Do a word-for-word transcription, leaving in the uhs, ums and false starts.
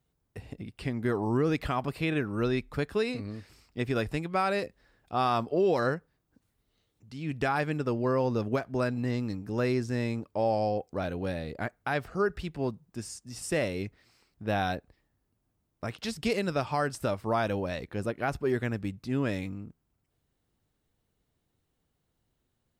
it can get really complicated really quickly mm-hmm. if you like think about it. Um, or do you dive into the world of wet blending and glazing all right away? I, I've heard people dis- say that like just get into the hard stuff right away because like that's what you're going to be doing